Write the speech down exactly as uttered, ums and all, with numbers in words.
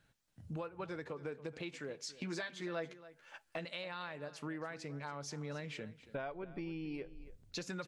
what what do they call it? the the Patriots? He was actually like an A I that's rewriting our simulation. That would be just in the